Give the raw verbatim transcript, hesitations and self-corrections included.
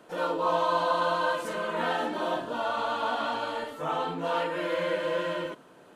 The water and the blood from thy river.